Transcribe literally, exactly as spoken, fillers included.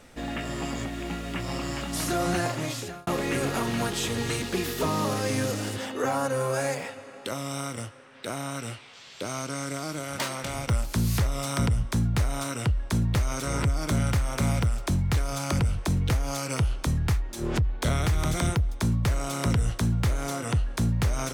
So let me show you I'm what you need before you run away. Da da da da da da da da da da da da da da da da da.